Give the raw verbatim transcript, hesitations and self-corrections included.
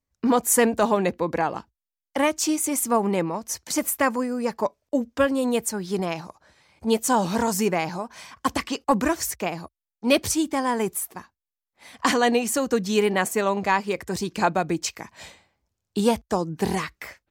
Moc jsem toho nepobrala. Radši si svou nemoc představuju jako úplně něco jiného. Něco hrozivého a taky obrovského. Nepřítele lidstva. Ale nejsou to díry na silonkách, jak to říká babička. Je to drak.